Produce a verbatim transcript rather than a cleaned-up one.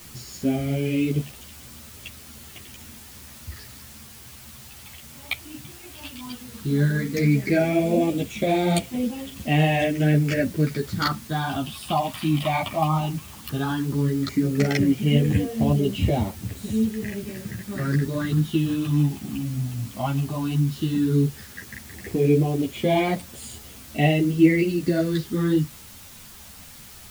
side. Here they go on the trap, and I'm going to put the top that of Salty back on, that I'm going to run him on the trap. I'm going to, I'm going to put him on the tracks, and here he goes for his